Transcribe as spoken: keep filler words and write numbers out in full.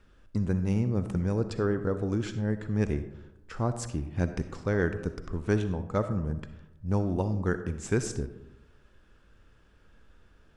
In the name of the Military Revolutionary Committee, Trotsky had declared that the provisional government no longer existed.